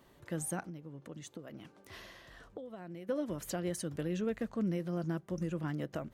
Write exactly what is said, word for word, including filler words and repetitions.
за негово поништување. Оваа недела во Австралија се одбележува како недела на помирувањето.